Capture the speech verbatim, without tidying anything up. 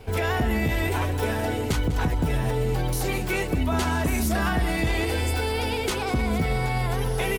Got it, I got it, I got it. She get the body started.